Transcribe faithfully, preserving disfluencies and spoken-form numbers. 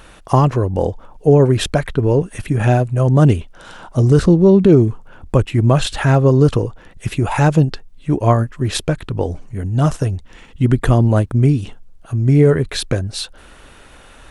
honorable, or respectable if you have no money. A little will do, but you must have a little. If you haven't, you aren't respectable. You're nothing. You become like me, a mere expense.